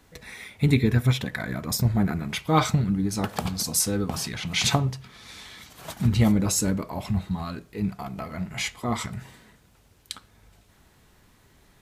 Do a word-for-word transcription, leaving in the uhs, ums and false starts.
Integrierter Verstecker, ja, das nochmal in anderen Sprachen und wie gesagt, das ist dasselbe, was hier schon stand. Und hier haben wir dasselbe auch nochmal in anderen Sprachen.